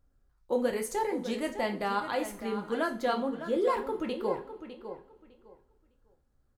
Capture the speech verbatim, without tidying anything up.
உங்க ரெஸ்டாரண்ட் ஜிகர் தண்டா, ஐஸ்கிரீம், குலாப் ஜாமுன் எல்லாருக்கும் பிடிக்கும்.